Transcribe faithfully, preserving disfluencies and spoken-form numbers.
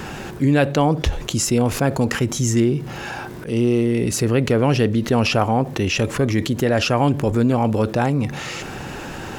Une attente qui s'est enfin concrétisée. Et c'est vrai qu'avant, j'habitais en Charente et chaque fois que je quittais la Charente pour venir en Bretagne,